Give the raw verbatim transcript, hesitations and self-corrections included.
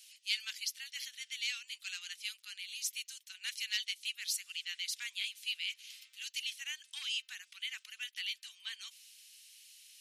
y el Magistral de Ajedrez de León, en colaboración con el Instituto Nacional de Ciberseguridad de España, INCIBE, lo utilizarán hoy para poner a prueba el talento humano